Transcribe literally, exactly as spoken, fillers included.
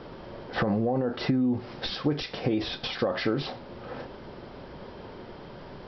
from one or two switch case structures.